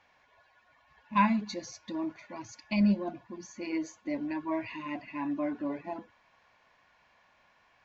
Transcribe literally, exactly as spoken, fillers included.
I just don't trust anyone who says they've never had hamburger help.